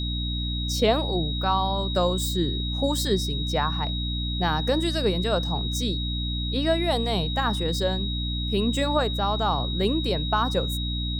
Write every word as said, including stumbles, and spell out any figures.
前五高都是忽视型加害。那根据这个研究的统计，一个月内大学生平均会遭到 零点八九次，